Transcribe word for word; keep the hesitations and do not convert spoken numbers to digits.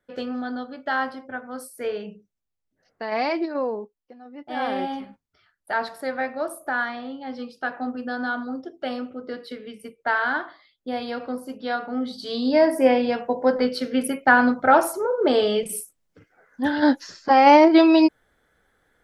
tenho uma novidade para você. Sério? Que novidade. É, acho que você vai gostar, hein? A gente está combinando há muito tempo de eu te visitar, e aí eu consegui alguns dias, e aí eu vou poder te visitar no próximo mês. Sério, menina?